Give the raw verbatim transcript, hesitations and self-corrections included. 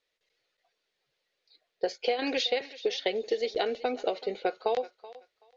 Das Kerngeschäft beschränkte sich anfangs auf den Verkauf